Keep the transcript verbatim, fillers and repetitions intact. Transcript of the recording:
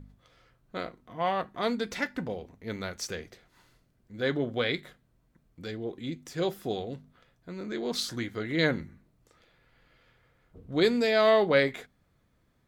uh, are undetectable in that state. They will wake, they will eat till full, and then they will sleep again. When they are awake,